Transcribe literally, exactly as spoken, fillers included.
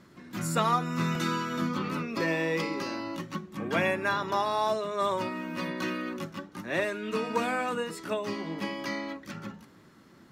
Someday, when I'm all alone and the world is cold,